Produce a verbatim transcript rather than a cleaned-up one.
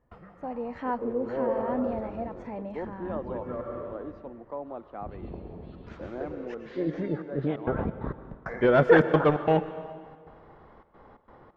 สวัสดีค่ะคุณลูกค้ามีอะไรให้รับใช้ไหมคะ أخبرني يا ظابط رئيس المقاومة الشعبية. تمام والجيش ده Gracias, Tomó.